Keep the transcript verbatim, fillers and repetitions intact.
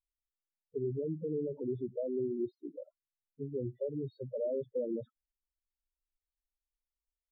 Presentan una curiosidad lingüística: sus entornos separados por el